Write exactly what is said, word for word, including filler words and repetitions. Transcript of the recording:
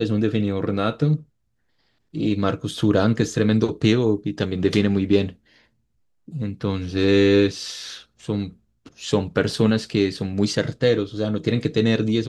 es un definidor nato. Y Marcus Thuram, que es tremendo pívot y también define muy bien. Entonces, son, son personas que son muy certeros, o sea, no tienen que tener diez